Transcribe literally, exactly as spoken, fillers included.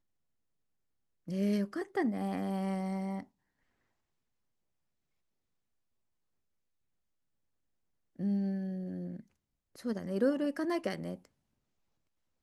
えー、よかったね。うーん。そうだね。いろいろ行かなきゃね。